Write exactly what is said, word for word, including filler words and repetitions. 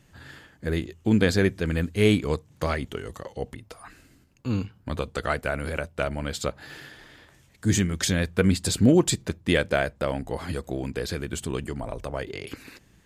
Eli tunteen selittäminen ei ole taito, joka opitaan. Mm. No totta kai tämä nyt herättää monessa kysymyksen, että mistä muut sitten tietää, että onko joku tunteen selitys tullut Jumalalta vai ei.